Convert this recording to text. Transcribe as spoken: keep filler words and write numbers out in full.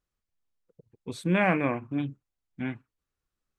وسمعنا. مم. مم.